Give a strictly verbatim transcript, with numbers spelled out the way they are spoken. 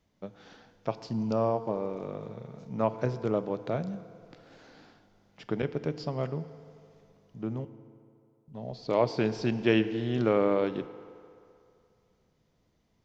Partie nord, euh, nord-est de la Bretagne. Tu connais peut-être Saint-Malo? De nom? Non, ça, c'est c'est une vieille ville. euh, il y a-